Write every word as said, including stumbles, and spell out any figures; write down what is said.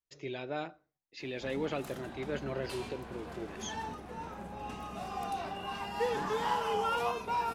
destil·lada si les aigües alternatives no resulten prou pures.